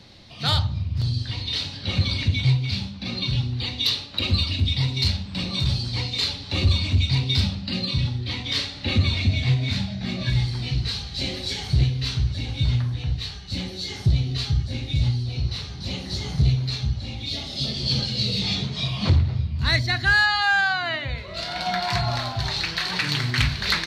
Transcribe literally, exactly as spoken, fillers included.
자.